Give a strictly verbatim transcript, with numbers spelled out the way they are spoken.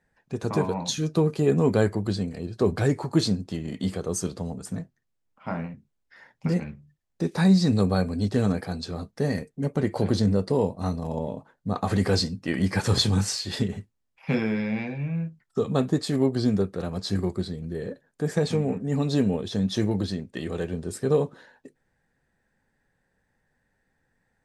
で、例えば中あ東系の外国人がいると、外国人っていう言い方をすると思うんですね。あ、はい。確かで、に。で、タイ人の場合も似たような感じはあって、やっぱり黒はい。人だと、あの、まあ、アフリカ人っていう言い方をしますし、へえ。そう、まあ、で、中国人だったら、まあ、中国人で、で、最初も、うんうん。日本人も一緒に中国人って言われるんですけど、